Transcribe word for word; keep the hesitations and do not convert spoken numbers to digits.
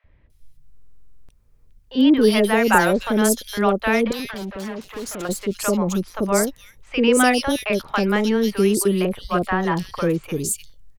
ই দুহেজাৰ বাৰ চনত ৰটাৰডেম আন্তঃৰাষ্ট্ৰীয় চলচ্চিত্ৰ মহোৎসৱৰ চিনেমাৰ্কত এক সন্মানীয় জুৰি উল্লেখ বঁটা লাভ কৰিছিল।